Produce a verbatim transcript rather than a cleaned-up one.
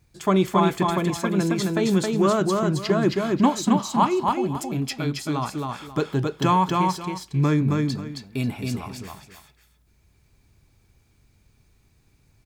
twenty-five to twenty-seven, and these famous words from Job, not some high point in Job's life, but the darkest moment in his life.